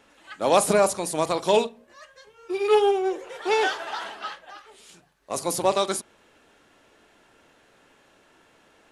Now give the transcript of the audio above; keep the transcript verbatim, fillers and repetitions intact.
لو أسرع أسكنسومات الكل نو أسكنسومات